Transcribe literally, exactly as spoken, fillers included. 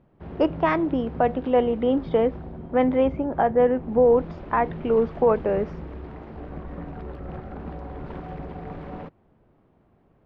It can be particularly dangerous when racing other boats at close quarters.